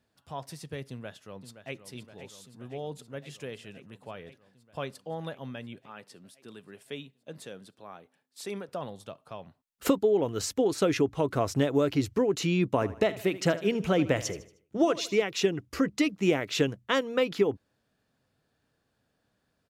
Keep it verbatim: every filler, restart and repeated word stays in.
Participating restaurants, eighteen plus. Rewards registration required. Points only on menu items. Delivery fee and terms apply. See mcdonalds dot com. Football on the Sports Social Podcast Network is brought to you by BetVictor in-play betting. Watch the action, predict the action, and make your